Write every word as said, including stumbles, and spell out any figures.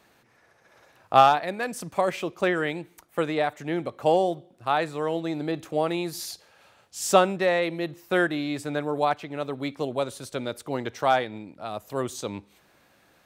Uh, and then some partial clearing for the afternoon, but cold. Highs are only in the mid twenties. Sunday, mid thirties, and then we're watching another weak little weather system that's going to try and uh, throw some